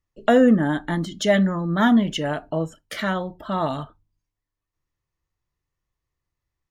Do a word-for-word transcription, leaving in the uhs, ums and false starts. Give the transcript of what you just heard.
owner and general manager of CalPAR.